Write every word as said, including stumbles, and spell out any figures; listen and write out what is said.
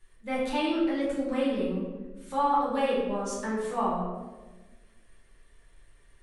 There came a little wailing, far away it was and far.